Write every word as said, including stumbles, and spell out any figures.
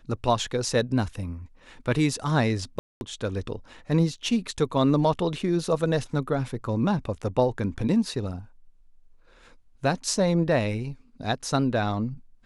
Laploshka said nothing, but his eyes bulged a little, and his cheeks took on the mottled hues of an ethnographical map of the Balkan Peninsula. That same day, at sundown,